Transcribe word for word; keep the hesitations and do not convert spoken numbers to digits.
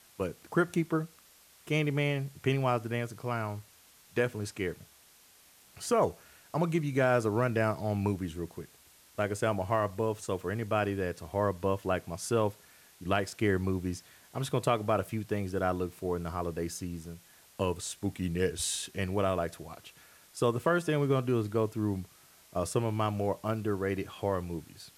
But the Crypt Keeper, Candyman, Pennywise the Dancing Clown definitely scared me. So I'm going to give you guys a rundown on movies real quick. Like I said, I'm a horror buff. So for anybody that's a horror buff like myself, you like scary movies, I'm just going to talk about a few things that I look for in the holiday season of spookiness and what I like to watch. So the first thing we're going to do is go through uh, some of my more underrated horror movies.